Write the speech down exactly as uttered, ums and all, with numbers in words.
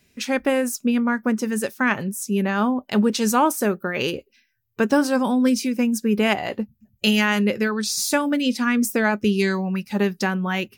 The trip is me and Mark went to visit friends, you know, and which is also great. But those are the only two things we did. And there were so many times throughout the year when we could have done like